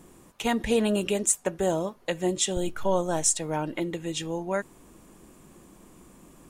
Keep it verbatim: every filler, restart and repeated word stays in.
Campaigning against the bill eventually coalesced around individual work.